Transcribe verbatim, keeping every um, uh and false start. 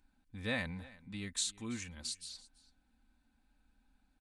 Then the exclusionists.